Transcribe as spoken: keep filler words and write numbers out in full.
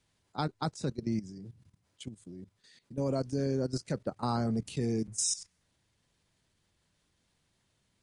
I, I took it easy, truthfully. You know what I did? I just kept an eye on the kids.